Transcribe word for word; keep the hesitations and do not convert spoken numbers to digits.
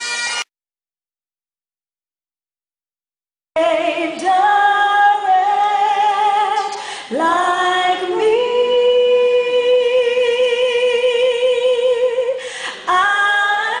Like me, I